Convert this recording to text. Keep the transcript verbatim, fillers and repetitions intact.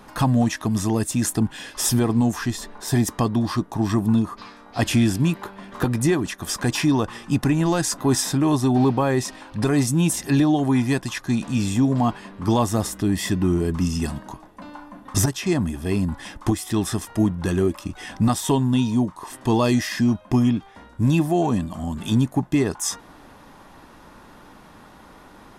комочком золотистым, свернувшись средь подушек кружевных, а через миг, как девочка, вскочила и принялась сквозь слезы, улыбаясь, дразнить лиловой веточкой изюма глазастую седую обезьянку. Зачем Ивейн пустился в путь далекий, на сонный юг, в пылающую пыль? Не воин он и не купец.